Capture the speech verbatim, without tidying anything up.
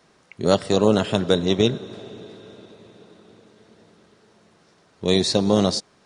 يؤخرون حلب الإبل ويسمون